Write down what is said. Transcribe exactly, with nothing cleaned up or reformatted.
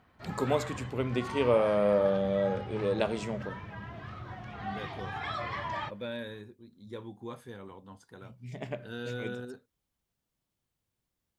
Comment est-ce que tu pourrais me décrire euh, la région, quoi? D'accord. Ah ben, il y a beaucoup à faire alors dans ce cas-là. Je me doute. Heu